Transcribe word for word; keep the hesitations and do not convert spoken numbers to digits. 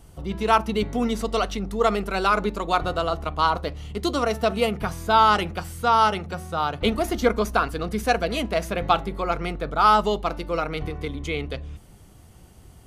di tirarti dei pugni sotto la cintura mentre l'arbitro guarda dall'altra parte e tu dovrai star lì a incassare, incassare, incassare. E in queste circostanze non ti serve a niente essere particolarmente bravo, particolarmente intelligente.